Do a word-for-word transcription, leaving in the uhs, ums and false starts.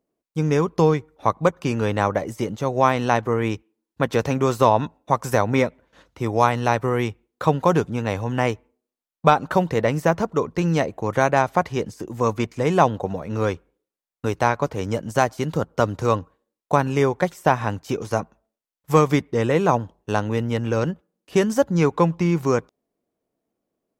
Nhưng nếu tôi hoặc bất kỳ người nào đại diện cho Wine Library mà trở thành đùa gióm hoặc dẻo miệng, thì Wine Library không có được như ngày hôm nay. Bạn không thể đánh giá thấp độ tinh nhạy của radar phát hiện sự vờ vịt lấy lòng của mọi người. Người ta có thể nhận ra chiến thuật tầm thường, quan liêu cách xa hàng triệu dặm. Vờ vịt để lấy lòng là nguyên nhân lớn khiến rất nhiều công ty vừa